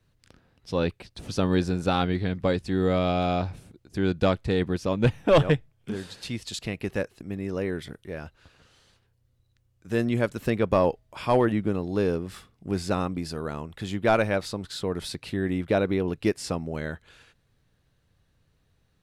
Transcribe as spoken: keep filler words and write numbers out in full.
It's like for some reason zombie can bite through uh through the duct tape or something. Like, yep. Their teeth just can't get that th- many layers. Or, yeah. Then you have to think about how are you going to live with zombies around, because you've got to have some sort of security. You've got to be able to get somewhere.